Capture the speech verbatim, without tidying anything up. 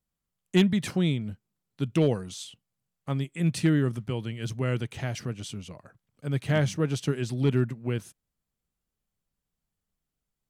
in between the doors on the interior of the building is where the cash registers are. And the cash register is littered with